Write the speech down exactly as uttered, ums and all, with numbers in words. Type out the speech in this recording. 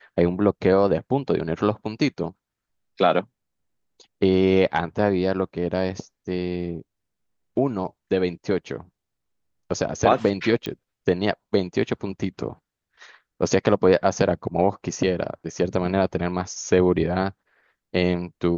Hay un bloqueo de puntos, de unir los puntitos. Claro. Eh, antes había lo que era este uno de veintiocho. O sea, hacer What? veintiocho. Tenía veintiocho puntitos. O sea que lo podías hacer a como vos quisieras. De cierta manera, tener más seguridad en tu